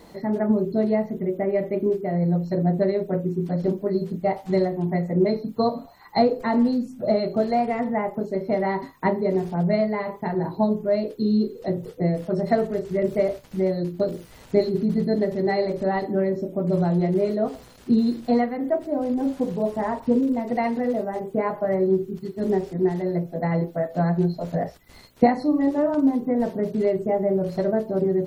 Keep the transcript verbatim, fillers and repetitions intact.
Alejandra Montoya, secretaria técnica del Observatorio de Participación Política de las Mujeres en México, a mis eh, colegas, la consejera Adriana Favela, Carla Humphrey y el eh, consejero presidente del, del Instituto Nacional Electoral, Lorenzo Córdoba Vianello. Y el evento que hoy nos convoca tiene una gran relevancia para el Instituto Nacional Electoral y para todas nosotras, que asume nuevamente la presidencia del Observatorio de